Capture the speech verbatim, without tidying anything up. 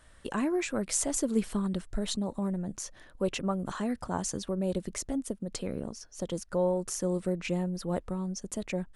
The Irish were excessively fond of personal ornaments, which among the higher classes were made of expensive materials, such as gold, silver, gems, white bronze, et cetera.